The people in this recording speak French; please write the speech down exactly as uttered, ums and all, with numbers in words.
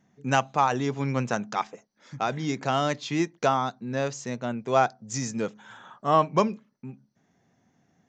n'a parlé pour nous connaître café. Habillé quarante-huit, quarante-neuf, cinquante-trois, dix-neuf. Um, bon